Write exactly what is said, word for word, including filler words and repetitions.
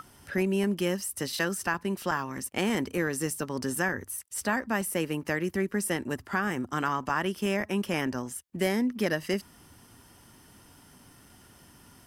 Premium gifts to show-stopping flowers and irresistible desserts. Start by saving thirty-three percent with Prime on all body care and candles. Then get a fifty